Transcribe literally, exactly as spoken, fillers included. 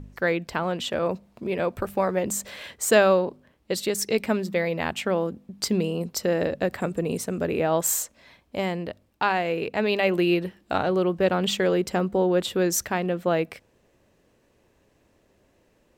grade talent show, you know, performance. So it's just, it comes very natural to me to accompany somebody else. And I, I mean, I lead uh, a little bit on Shirley Temple, which was kind of like